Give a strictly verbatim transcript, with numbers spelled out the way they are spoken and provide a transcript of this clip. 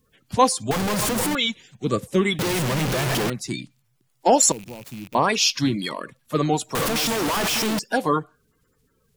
plus one month for free with a thirty day money-back guarantee. Also brought to you by StreamYard for the most professional live streams ever.